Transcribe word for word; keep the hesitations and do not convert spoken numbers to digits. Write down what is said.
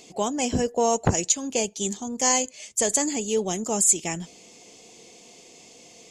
如果未去過葵涌嘅健康街，就真係要搵個時間